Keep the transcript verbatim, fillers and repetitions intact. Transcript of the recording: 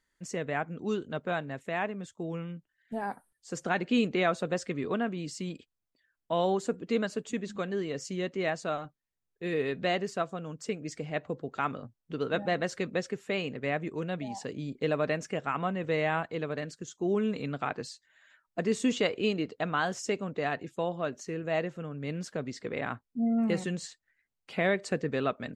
ser verden ud, når børnene er færdige med skolen. Ja. Så strategien, det er jo så, hvad skal vi undervise i? Og så det, man så typisk går ned i og siger, det er så, øh, hvad er det så for nogle ting, vi skal have på programmet? Du ved, hvad, ja. hvad, hvad, skal, hvad skal fagene være, vi underviser ja. i? Eller hvordan skal rammerne være? Eller hvordan skal skolen indrettes? Og det synes jeg egentlig er meget sekundært i forhold til, hvad er det for nogle mennesker, vi skal være. Mm. Jeg synes, character development,